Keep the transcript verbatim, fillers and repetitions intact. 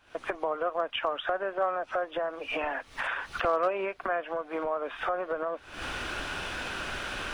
بالغ و چهارصد هزار نفر جمعیت دارای یک مجموع بیمارستانی به نام